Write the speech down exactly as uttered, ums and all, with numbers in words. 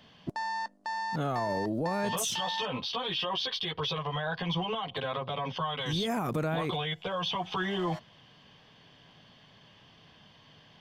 Oh, what? Well, that's just in. Studies show sixty percent of Americans will not get out of bed on Fridays. Yeah, but I... Luckily, there's hope for you.